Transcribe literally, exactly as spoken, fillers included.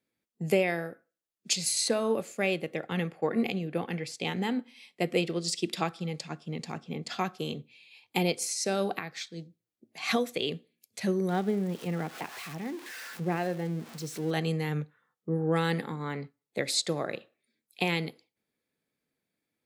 they're just so afraid that they're unimportant and you don't understand them that they will just keep talking and talking and talking and talking. And it's so actually healthy to lovingly interrupt that pattern rather than just letting them run on their story. And